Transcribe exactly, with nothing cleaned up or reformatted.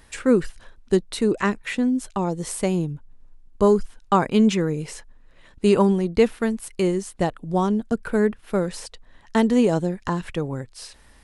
Truth, the two actions are the same. Both are injuries. The only difference is that one occurred first and the other afterwards.